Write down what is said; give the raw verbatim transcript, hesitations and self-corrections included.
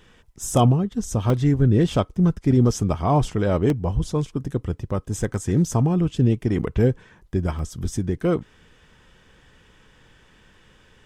සමාජ සහජීවනය ශක්තිමත් කිරීම සඳහා ඕස්ට්‍රේලියාවේ බහුසංස්කෘතික ප්‍රතිපත්ති සැකසීම් සමාලෝචනය කිරීමට දෙදහස් විසි දෙක